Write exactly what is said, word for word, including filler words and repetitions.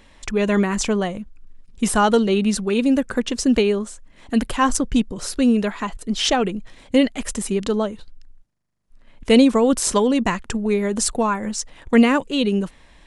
to where their master lay. He saw the ladies waving their kerchiefs and veils, and the castle people swinging their hats and shouting in an ecstasy of delight. Then he rode slowly back to where the squires were now eating the